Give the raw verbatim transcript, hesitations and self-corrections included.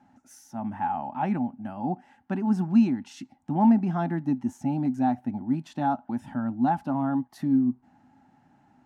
somehow. I don't know, but it was weird. She, the woman behind her did the same exact thing, reached out with her left arm to